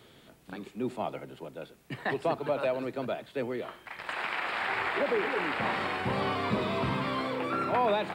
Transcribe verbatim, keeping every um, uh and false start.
New, new fatherhood is what does it. We'll talk about that when we come back. Stay where you are. Oh, that's